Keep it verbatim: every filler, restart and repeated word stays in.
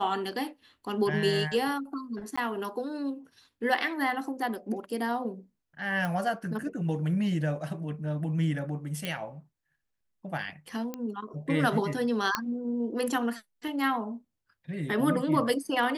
giòn được ấy. Còn bột mì À, kia không làm sao nó cũng loãng ra, nó không ra được bột kia đâu. à hóa ra từng Nó cứ tưởng bột bánh mì là à, bột ờ, bột mì là bột bánh xèo, không phải. không, nó Ok cũng thế là bột thì thôi nhưng mà bên trong nó khác nhau. thế thì Phải có mua một đúng bột điều. bánh xèo nhá.